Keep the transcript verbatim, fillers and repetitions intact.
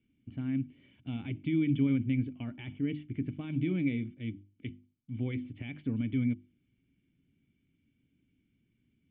time. Uh, I do enjoy when things are accurate, because if I'm doing a, a, a voice to text, or am I doing a